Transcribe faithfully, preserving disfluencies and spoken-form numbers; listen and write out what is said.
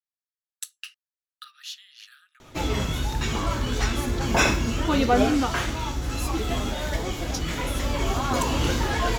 abashaija